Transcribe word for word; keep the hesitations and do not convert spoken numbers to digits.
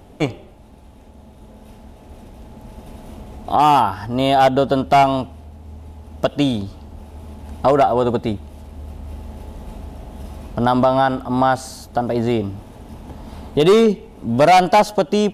Ah, ni ada tentang peti. Tahu tak apa tu peti? Penambangan emas tanpa izin. Jadi berantas peti